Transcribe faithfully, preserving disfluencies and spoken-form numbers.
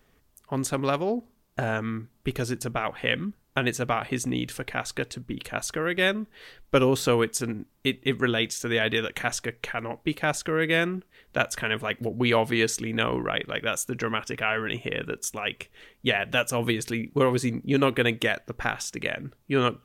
on some level, um, because it's about him and it's about his need for Casca to be Casca again. But also it's an it, it relates to the idea that Casca cannot be Casca again. That's kind of like what we obviously know, right? Like that's the dramatic irony here. That's like, yeah, that's obviously, we're obviously, you're not going to get the past again. You're not,